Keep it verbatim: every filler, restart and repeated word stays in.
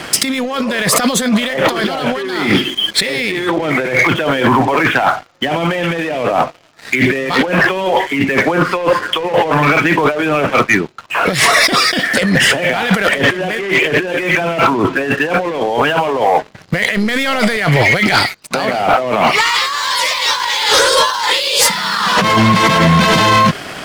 Stevie Wonder, estamos en directo. Enhorabuena. Sí. Stevie Wonder, escúchame, Grupo Risa, llámame en media hora y te ¿Va? cuento y te cuento todo lo pornográfico que ha habido en el partido. Venga, vale, pero estoy de aquí, estoy de aquí en Canal Plus. Te, te llamo luego, me llamo luego. En media hora te llamo. Venga. Venga, ahora.